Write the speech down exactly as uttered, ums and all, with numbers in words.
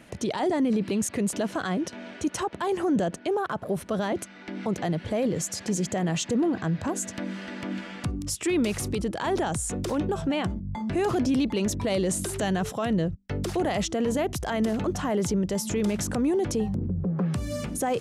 die all deine Lieblingskünstler vereint, die Top hundert immer abrufbereit und eine Playlist, die sich deiner Stimmung anpasst? Streamix bietet all das und noch mehr. Höre die Lieblingsplaylists deiner Freunde oder erstelle selbst eine und teile sie mit der Streamix Community. Sei